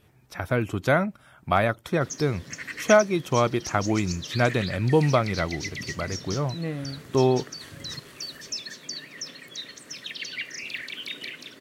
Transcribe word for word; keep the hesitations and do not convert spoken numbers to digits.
자살 조장, 마약 투약 등 최악의 조합이 다 모인 진화된 엠번방이라고 이렇게 말했고요. 네. 또